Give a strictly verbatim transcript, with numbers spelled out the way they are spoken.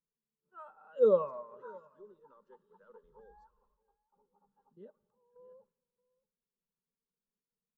Uh, oh. You'll need an object without any holes. Yep.